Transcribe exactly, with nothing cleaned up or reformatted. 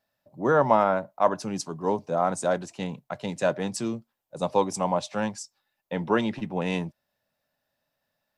where are my opportunities for growth that honestly I just can't I can't tap into as I'm focusing on my strengths and bringing people in.